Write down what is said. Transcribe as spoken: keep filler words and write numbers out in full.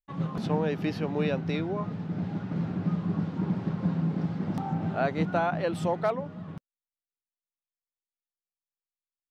Son edificios muy antiguos. Aquí está el Zócalo.